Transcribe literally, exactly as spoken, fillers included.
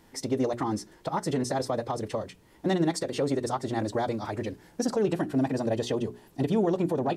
to give the electrons to oxygen and satisfy that positive charge. And then in the next step, it shows you that this oxygen atom is grabbing a hydrogen. This is clearly different from the mechanism that I just showed you. And if you were looking for the right